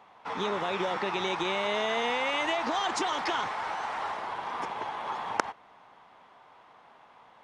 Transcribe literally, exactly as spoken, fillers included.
ये वो wide yorker के लिए गेंद, एक और चौका।